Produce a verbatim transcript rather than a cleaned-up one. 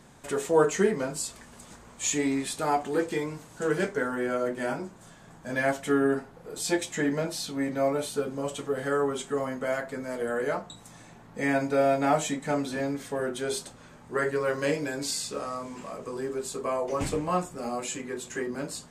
After four treatments, she stopped licking her hip area again, and after six treatments we noticed that most of her hair was growing back in that area, and uh, now she comes in for just regular maintenance. um, I believe it's about once a month now she gets treatments.